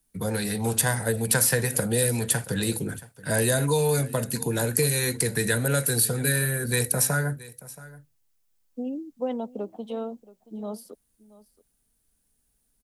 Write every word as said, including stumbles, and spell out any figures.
Bueno, y hay muchas, hay muchas series también, muchas películas. ¿Hay algo en particular que, que te llame la atención de, de esta saga? Y bueno, creo que yo no